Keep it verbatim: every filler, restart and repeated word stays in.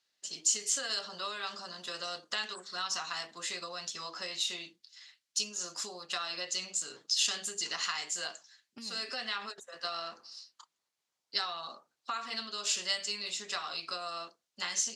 其次，很多人可能觉得单独抚养小孩不是一个问题，我可以去精子库找一个精子生自己的孩子，嗯、所以更加会觉得要花费那么多时间精力去找一个男性